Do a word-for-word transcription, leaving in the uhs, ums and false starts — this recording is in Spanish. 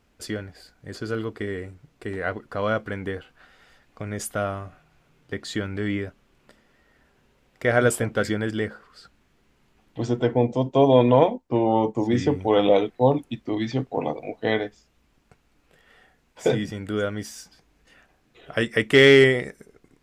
Eso es algo que, que acabo de aprender con esta lección de vida. Que deja las tentaciones lejos. Pues se te juntó todo, ¿no? Tu, tu vicio Sí, por el alcohol y tu vicio por las mujeres. sí, sin duda. Mis... Hay, hay que